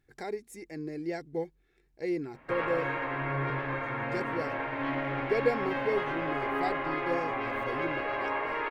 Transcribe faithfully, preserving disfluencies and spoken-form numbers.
kaɖiti enelia gbɔ eye nàtɔ ɖe ʋudzeƒea. Ge ɖe me ƒe ʋu me va ɖi ɖe ave yi me.